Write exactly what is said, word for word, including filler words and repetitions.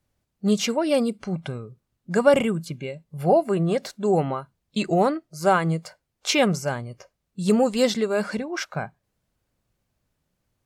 Ничего я не путаю. Говорю тебе, Вовы нет дома, и он занят. Чем занят? Ему вежливая хрюшка?